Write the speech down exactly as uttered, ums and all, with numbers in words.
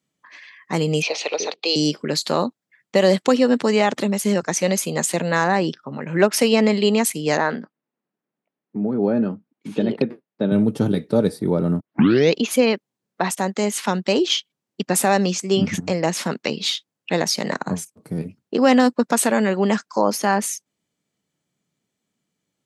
al inicio hacer los artículos, todo, pero después yo me podía dar tres meses de vacaciones sin hacer nada y como los blogs seguían en línea, seguía dando. Muy bueno. Y tienes Sí. que tener muchos lectores igual, ¿o no? Hice bastantes fanpage y pasaba mis links Ujú. en las fanpage relacionadas. Ok. Y bueno, después pasaron algunas cosas